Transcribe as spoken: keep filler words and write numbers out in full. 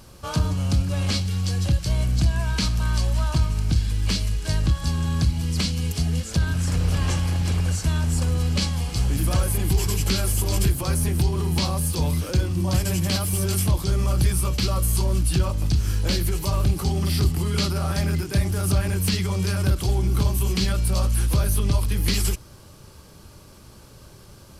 Ich weiß nicht, wo du bist und ich weiß nicht, wo du warst, doch in meinem Herzen ist noch immer dieser Platz. Und ja, ey, wir waren komische Brüder. Der eine, der denkt, er sei eine Ziege, und der, der Drogen konsumiert hat. Weißt du noch die Wiese?